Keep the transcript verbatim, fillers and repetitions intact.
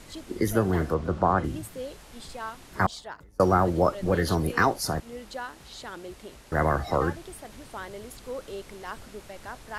is the lamp of the body. How allow what, what is on the outside grab our heart.